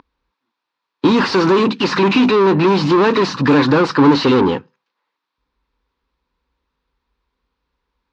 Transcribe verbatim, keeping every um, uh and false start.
Их создают исключительно для издевательств гражданского населения.